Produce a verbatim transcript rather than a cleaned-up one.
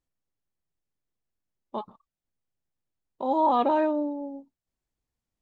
어, 어, 알아요.